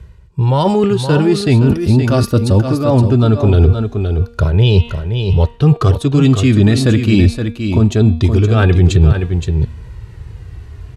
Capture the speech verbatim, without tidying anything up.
మామూలు సర్వీసింగ్ ఇంకాస్త చౌకగా ఉంటుందనుకున్నాను అనుకున్నాను కానీ కానీ మొత్తం ఖర్చు గురించి వినేసరికి కొంచెం దిగులుగా అనిపించింది అనిపించింది